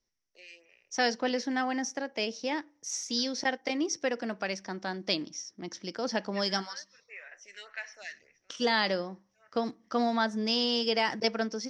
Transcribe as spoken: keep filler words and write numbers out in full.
Eh, ¿Sabes cuál es una buena estrategia? Sí usar tenis, pero que no parezcan tan tenis. ¿Me explico? O sea, como pero no digamos, deportivas, sino casuales, no, claro, no, com- como más negra. De pronto si